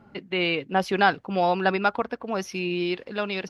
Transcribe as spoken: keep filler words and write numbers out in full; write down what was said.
de nacional, como la misma corte, como decir la universidad